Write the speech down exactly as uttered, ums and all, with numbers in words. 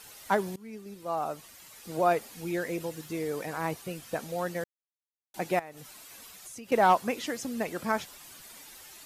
I really love what we are able to do. And I think that more nurses, again, seek it out. Make sure it's something that you're passionate